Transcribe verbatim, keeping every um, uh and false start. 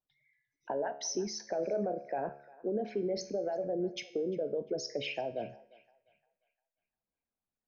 A l'absis cal remarcar una finestra d'arc de mig punt de doble esqueixada.